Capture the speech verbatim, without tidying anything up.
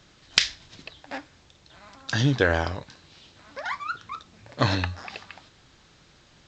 I think they're out. Oh.